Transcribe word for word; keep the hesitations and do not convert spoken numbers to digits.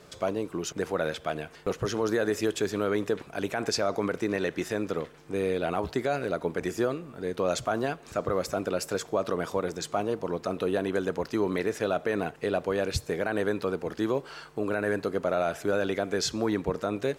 España, incluso de fuera de España. Los próximos días dieciocho, diecinueve, veinte, Alicante se va a convertir en el epicentro de la náutica, de la competición, de toda España. Esta prueba está entre las tres, cuatro mejores de España y por lo tanto ya a nivel deportivo merece la pena el apoyar este gran evento deportivo, un gran evento que para la ciudad de Alicante es muy importante.